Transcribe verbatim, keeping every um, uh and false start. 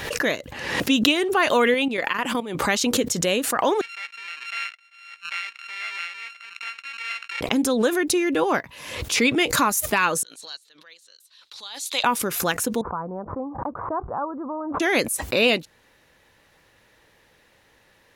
secret. Begin by ordering your at-home impression kit today for only and delivered to your door. Treatment costs thousands less than braces. Plus, they offer flexible financing, accept eligible insurance, and